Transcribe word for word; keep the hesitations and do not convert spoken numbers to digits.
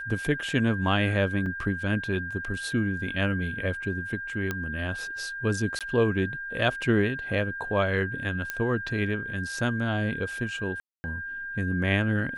The fiction of my having prevented the pursuit of the enemy after the victory of Manassas was exploded after it had acquired an authoritative and semi-official form in the manner